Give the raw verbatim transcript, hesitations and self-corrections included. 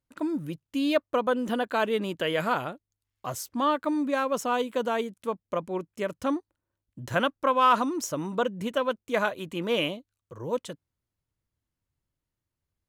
अस्माकं वित्तीयप्रबन्धनकार्यनीतयः अस्माकं व्यावसायिकदायित्वप्रपूर्त्यर्थं धनप्रवाहं संवर्धितवत्यः इति मे रोचते।